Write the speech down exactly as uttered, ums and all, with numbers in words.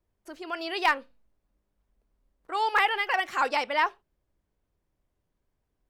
ซื้อพิมพ์วันนี้หรือยังรู้ไหมตอนนั้นกลายเป็นข่าวใหญ่ไปแล้ว